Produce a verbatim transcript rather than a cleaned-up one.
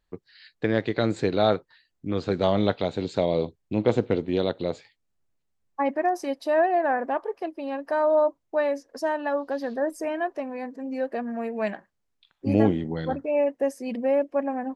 tenía que cancelar, nos daban la clase el sábado, nunca se perdía la clase. Ay, pero sí es chévere, la verdad, porque al fin y al cabo, pues, o sea, la educación de escena tengo yo entendido que es muy buena. Y también Muy buena. porque te sirve por lo menos